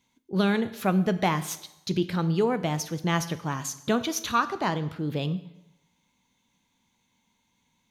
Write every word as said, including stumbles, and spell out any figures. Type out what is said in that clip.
Learn from the best to become your best with Masterclass. Don't just talk about improving.